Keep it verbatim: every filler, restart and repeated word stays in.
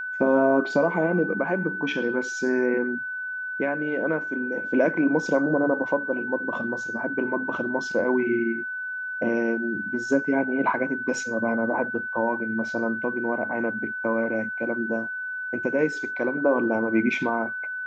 فبصراحة يعني بحب الكشري، بس يعني أنا في ال- في الأكل المصري عموما أنا بفضل المطبخ المصري، بحب المطبخ المصري قوي. آم، بالذات يعني إيه الحاجات الدسمة بقى، أنا بحب الطواجن مثلا، طاجن ورق عنب بالكوارع الكلام ده. أنت دايس في الكلام ده ولا ما بيجيش معاك؟